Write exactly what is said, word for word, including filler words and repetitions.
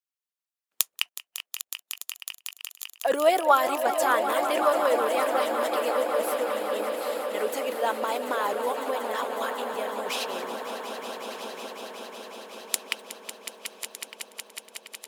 Rũĩ rwa River Tana nĩruo rũĩ rũrĩa rũraihu makĩria gũkũ bũrũri-inĩ na rũitagĩrĩra maĩ maruo mwena wa Indian Ocean.